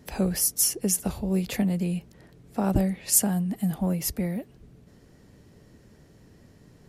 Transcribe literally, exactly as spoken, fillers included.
of hosts is the Holy Trinity, Father, Son, and Holy Spirit.